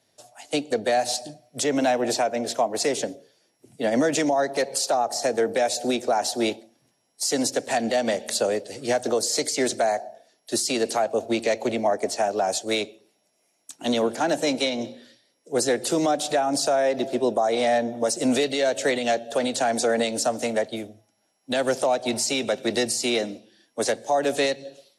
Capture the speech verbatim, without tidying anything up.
I think the best, Jim and I were just having this conversation, you know, emerging market stocks had their best week last week since the pandemic. So it, you have to go six years back to see the type of week equity markets had last week. And you were kind of thinking, was there too much downside? Did people buy in? Was NVIDIA trading at twenty times earnings, something that you never thought you'd see, but we did see? And was that part of it?